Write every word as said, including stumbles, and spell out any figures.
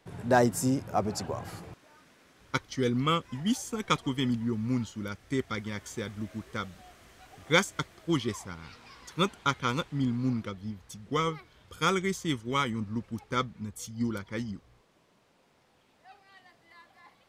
d'Haïti à Petit Goâve. Actuellement, huit cent quatre-vingts millions de monde sur la terre pas gain accès à de l'eau potable. Grâce à ce projet ça, trente à quarante mille monde qui vivent Petit Goâve pral recevoir yon de l'eau potable dans Tiyo la Kayo.